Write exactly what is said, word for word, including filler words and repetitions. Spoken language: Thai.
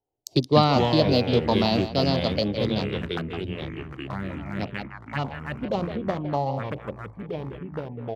คิดวคิด่าว่า เทียบใน performance ก็น่าจะเป็นเช่นนั้น ใช่ ครับ ๆ อ่า พี่แบม พี่แบมมอง ถ้าเกิด พี่แบม พี่แบมมอง